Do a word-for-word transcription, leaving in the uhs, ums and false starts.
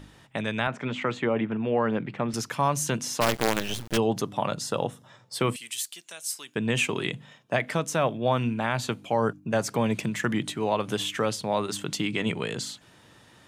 And then that's going to stress you out even more, and it becomes this constant cycle, and it just builds upon itself. So if you just get that sleep initially, that cuts out one massive part that's going to contribute to a lot of this stress and a lot of this fatigue anyways.